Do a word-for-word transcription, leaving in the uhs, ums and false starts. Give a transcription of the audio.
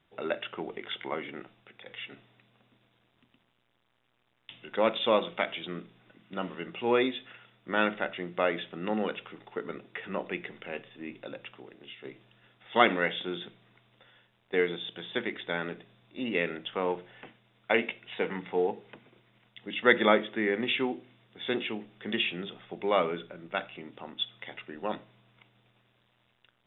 electrical explosion protection. With regard to size of factories and number of employees, the manufacturing base for non-electrical equipment cannot be compared to the electrical industry. Flame arresters, there is a specific standard E N twelve eight seventy-four which regulates the initial essential conditions for blowers and vacuum pumps for Category one.